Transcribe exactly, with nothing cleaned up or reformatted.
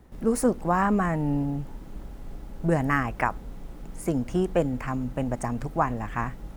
รู้สึกว่ามันเบื่อหน่ายกับสิ่งที่เป็นทำเป็นประจำทุกวันเหรอคะ